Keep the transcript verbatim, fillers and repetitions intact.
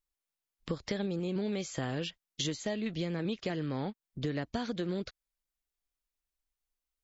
Pour terminer mon message, je salue bien amicalement, de la part de mon